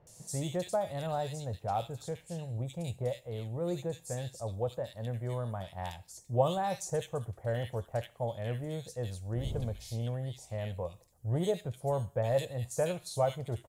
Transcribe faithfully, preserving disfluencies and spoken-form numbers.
See, just by analyzing the job description, we can get a really good sense of what the interviewer might ask. One last tip for preparing for technical interviews is read the Machinery's Handbook. Read it before bed instead of swiping through